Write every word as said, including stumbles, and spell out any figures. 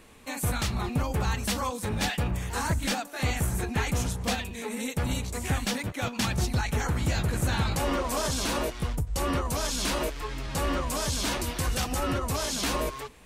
And something, I'm nobody's rose and nothing. I get up fast as a nitrous button and hit niggas to come pick up munchie. Like hurry up, cause I'm on the run, on the run, on the run, cause I'm on the run.